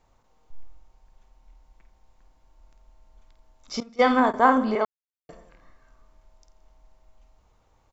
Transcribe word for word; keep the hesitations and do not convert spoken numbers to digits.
Чемпионат Англии.